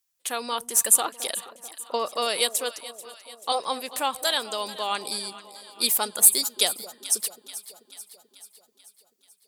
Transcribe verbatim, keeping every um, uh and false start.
traumatiska saker. Och, och jag tror att om, om vi pratar ändå om barn i, i fantastiken så